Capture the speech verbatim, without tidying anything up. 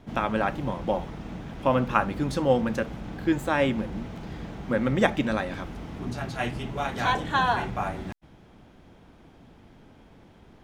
ตามเวลาที่หมอบอกพอมันผ่านไปครึ่งชั่วโมงมันจะขึ้นไส้เหมือนเหมือนมันไม่อยากกินอะไรอะครับคุณชันชัยคิดว่ายาที่ผมให้ไป